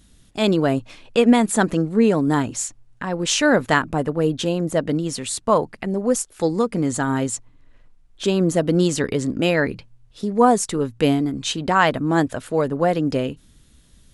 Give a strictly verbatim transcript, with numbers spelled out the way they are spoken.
Anyway, it meant something real nice. I was sure of that by the way James Ebenezer spoke and the wistful look in his eyes. James Ebenezer isn't married. He was to have been, and she died a month afore the wedding day.